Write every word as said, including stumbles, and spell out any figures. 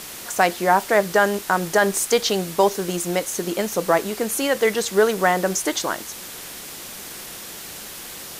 side here, after I've done um, done stitching both of these mitts to the Inselbright, you can see that they're just really random stitch lines.